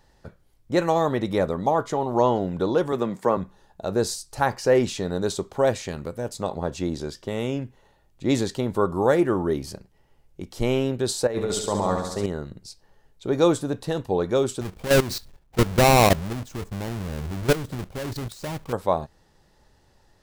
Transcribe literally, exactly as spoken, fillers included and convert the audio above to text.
Get an army together, march on Rome, deliver them from uh, this taxation and this oppression. But that's not why Jesus came. Jesus came for a greater reason. He came to save us from our sins. So he goes to the temple. He goes to the place where God meets with man. He goes to the place of sacrifice.